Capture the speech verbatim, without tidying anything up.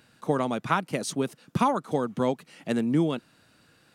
cord all my podcasts with. Power cord broke, and the new one